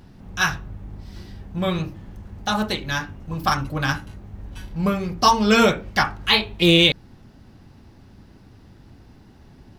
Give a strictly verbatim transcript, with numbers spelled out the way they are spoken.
อ่ะมึงตั้งสตินะมึงฟังกูนะมึงต้องเลิกกับไอ้เอ